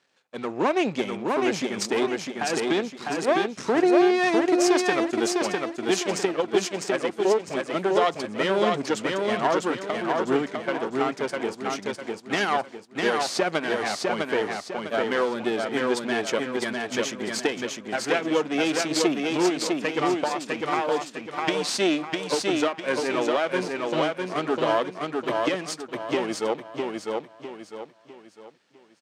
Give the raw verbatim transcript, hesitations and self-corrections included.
And the running game, the running Michigan game, State, Michigan has State, been has been pretty inconsistent up to this point. Up to this Michigan State opened Michigan State a four-point underdog to Maryland, who just went to Ann Arbor and covered a really competitive contest against Michigan. Now, now seven and a half point favorite. Maryland is in this matchup against Michigan State. After that, we go to the A C C. Louisville taking on Boston College. B C opens up as an eleven underdog against Louisville. Louisville. Louisville.